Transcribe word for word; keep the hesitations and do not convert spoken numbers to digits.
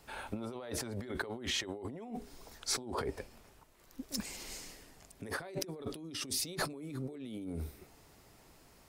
Називається збірка «Вище вогню». Слухайте. Нехай ти вартуєш усіх моїх болінь,